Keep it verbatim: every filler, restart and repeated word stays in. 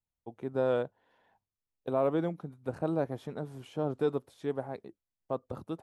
وكده. العربية دي ممكن تدخلك عشرين ألف في الشهر، تقدر تشتري بيها حاجة. فالتخطيط